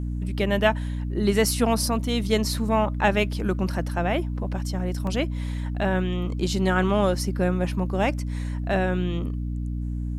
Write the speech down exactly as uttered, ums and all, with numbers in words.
du Canada, les assurances santé viennent souvent avec le contrat de travail pour partir à l'étranger. Euh, et généralement, c'est quand même vachement correct. Euh,